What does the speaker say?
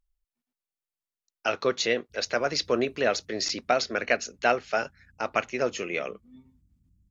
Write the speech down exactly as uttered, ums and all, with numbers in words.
El cotxe estava disponible als principals mercats d'Alfa a partir del juliol.